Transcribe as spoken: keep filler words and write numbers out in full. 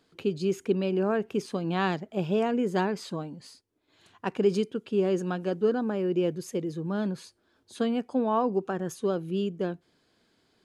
que diz que melhor que sonhar é realizar sonhos. Acredito que a esmagadora maioria dos seres humanos sonha com algo para a sua vida,